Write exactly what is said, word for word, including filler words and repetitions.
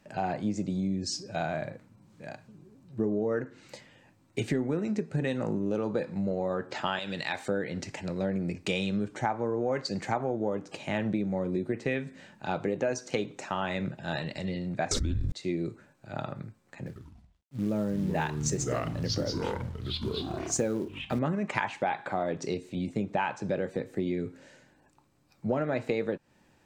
uh, easy to use uh, uh, reward. If you're willing to put in a little bit more time and effort into kind of learning the game of travel rewards, and travel rewards can be more lucrative, uh, but it does take time and, and an investment to um, kind of learn that system and approach. Uh, so among the cashback cards, if you think that's a better fit for you, one of my favorite